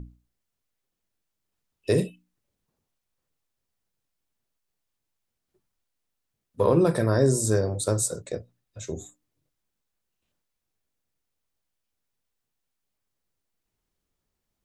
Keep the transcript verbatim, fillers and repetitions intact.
ايه؟ بقول لك انا عايز مسلسل كده اشوف.